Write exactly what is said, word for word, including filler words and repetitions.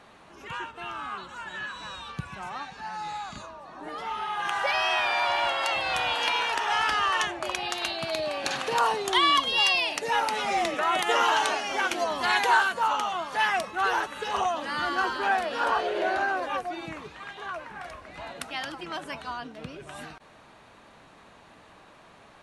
Che all'ultimo secondo, visto?